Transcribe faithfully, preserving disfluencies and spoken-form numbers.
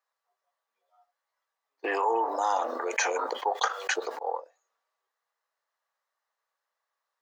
The old man returned the book to the boy.